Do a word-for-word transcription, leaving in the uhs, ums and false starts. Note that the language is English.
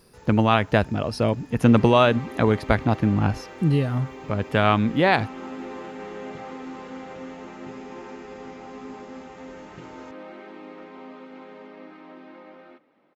the melodic death metal. So it's in the blood. I would expect nothing less. Yeah. But um, yeah.